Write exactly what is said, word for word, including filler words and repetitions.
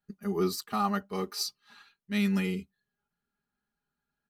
It was comic books, mainly